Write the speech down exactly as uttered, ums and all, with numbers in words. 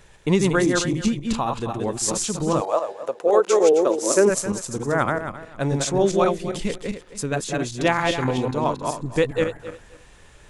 In his rage, he beat Todd the dwarf such a blow, the poor troll fell senseless to the ground, and the troll wife he kicked, so that she was dashed among the dogs, who bit her.